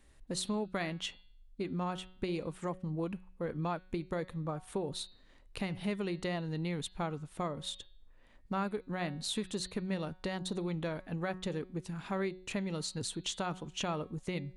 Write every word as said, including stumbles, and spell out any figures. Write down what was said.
A small branch, it might be of rotten wood, or it might be broken by force, came heavily down in the nearest part of the forest. Margaret ran, swift as Camilla, down to the window and rapped at it with a hurried tremulousness which startled Charlotte within.